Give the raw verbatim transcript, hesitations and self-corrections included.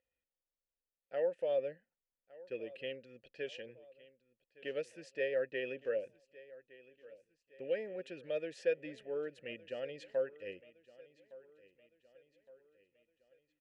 Our Father, till they came to the petition, give us this day our daily bread. The way in which his mother said these words made Johnny's heart ache.